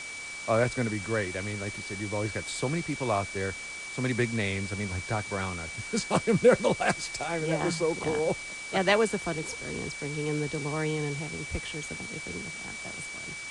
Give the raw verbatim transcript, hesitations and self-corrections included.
Oh, that's going to be great. I mean, like you said, you've always got so many people out there, so many big names. I mean, like Doc Brown. I saw him there the last time, and yeah, that was so yeah. cool. Yeah, that was a fun experience, bringing in the DeLorean and having pictures of everything with that. That was fun.